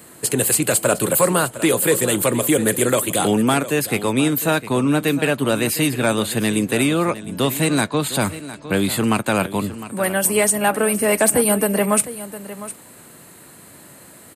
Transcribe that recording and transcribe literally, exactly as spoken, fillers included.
que necesitas para tu reforma te ofrece la información meteorológica. Un martes que comienza con una temperatura de seis grados en el interior, doce en la costa. Previsión Marta Alarcón. Buenos días. En la provincia de Castellón tendremos...